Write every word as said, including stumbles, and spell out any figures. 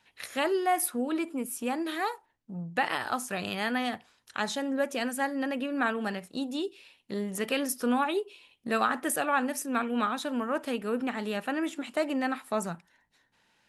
خلى سهولة نسيانها بقى أسرع. يعني أنا عشان دلوقتي أنا سهل إن أنا أجيب المعلومة، أنا في إيدي الذكاء الاصطناعي، لو قعدت أسأله عن نفس المعلومة عشر مرات هيجاوبني عليها، فأنا مش محتاج إن أنا أحفظها.